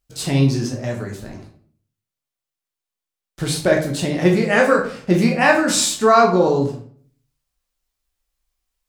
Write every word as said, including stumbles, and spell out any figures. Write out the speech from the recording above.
changes everything. Perspective change. Have you ever, have you ever struggled